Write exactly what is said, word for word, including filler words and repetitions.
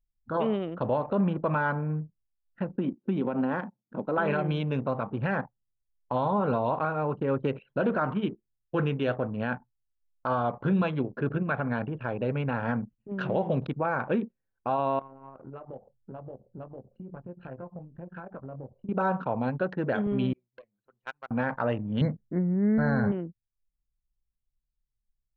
ก็อืมเขาบอกว่าก็มีประมาณแค่สี่สี่วันนะเขาก็ไล่ครับอืมมีหนึ่งสองสามสี่ห้าอ๋อเหรออ่าโอเคโอเคแล้วด้วยการที่คนอินเดียคนเนี้ยอ่าเพิ่งมาอยู่คือเพิ่งมาทำงานที่ไทยได้ไม่นานอืเขาก็คงคิดมว่าเอ้ยเอ่อระบบระบบระบบที่ประเทศไทยก็คงคล้ายๆกับระบบที่บ้านเขามันก็คือแบอืบมีมแบ่งชนชั้นวรรณะอะไรอย่างนี้อือ่าม